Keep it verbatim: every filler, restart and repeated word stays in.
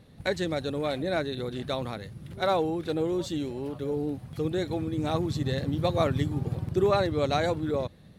အဲ့ချိန်မှာကျွန်တော်ကမျက်နှာကျရော်ကြီးတောင်းထားတယ်အဲ့ဒါကိုကျွန်တော်တို့ရှိကိုဒီကုံတဲ့ကုမ္ပဏီ၅ခုရှိတယ်အမီဘောက်ကတော့၄ခုပေါ့သူတို့ကနေပြီးတော့လာရောက်ပြီးတော့